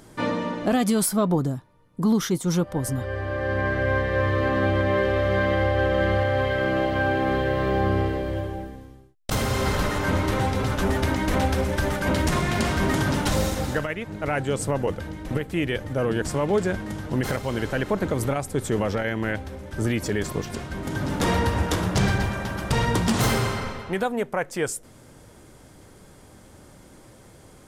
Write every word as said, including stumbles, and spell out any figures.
Радио «Свобода». Глушить уже поздно. Говорит Радио «Свобода». В эфире «Дороги к свободе». У микрофона Виталий Портников. Здравствуйте, уважаемые зрители и слушатели. Недавний протест